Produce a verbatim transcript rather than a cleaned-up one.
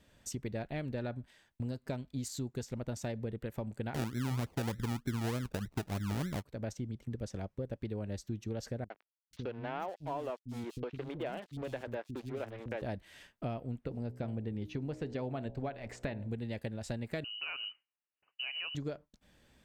C P D R M dalam mengekang isu keselamatan cyber di platform berkenaan. Ini hakim dah bermeeting diorang tak cukup aman. Aku tak pasti meeting tu pasal apa, tapi diorang dah setuju lah sekarang. So now all of the social media eh, semua dah, dah setuju lah dengan kerajaan uh, untuk mengekang benda ni. Cuma sejauh mana, to what extent benda ni akan dilaksanakan juga